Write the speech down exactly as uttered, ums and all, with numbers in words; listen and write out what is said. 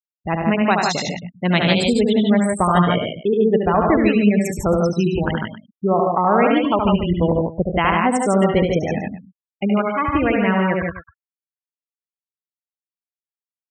That's my question. Then my intuition responded, it is about the reason you're supposed to be blind. You're already helping people, but that has grown a bit dim. And you're happy right now in your